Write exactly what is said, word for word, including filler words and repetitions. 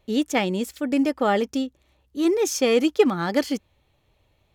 ഈ Chinese ഫുഡിൻറെ quality എന്നെ ശരിക്കും ആകർഷി